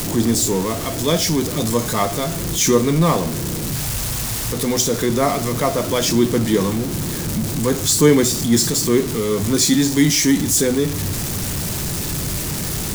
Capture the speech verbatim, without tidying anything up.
Кузнецова оплачивают адвоката черным налом. Потому что когда адвоката оплачивают по белому, в стоимость иска вносились бы еще и цены